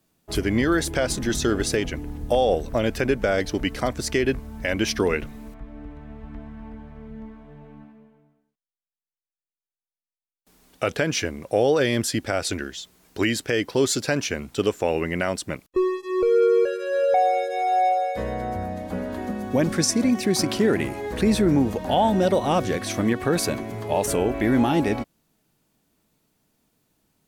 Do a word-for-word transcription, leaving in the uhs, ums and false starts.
To the nearest passenger service agent, all unattended bags will be confiscated and destroyed. Attention, all A M C passengers. Please pay close attention to the following announcement. When proceeding through security, please remove all metal objects from your person. Also, be reminded